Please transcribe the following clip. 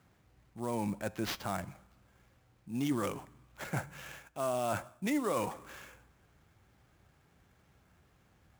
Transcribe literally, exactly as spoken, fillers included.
Rome at this time. Nero. uh, Nero.